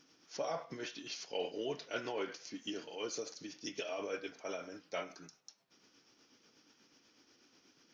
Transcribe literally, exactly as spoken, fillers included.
Vorab möchte ich Frau Roth erneut für ihre äußerst wichtige Arbeit im Parlament danken.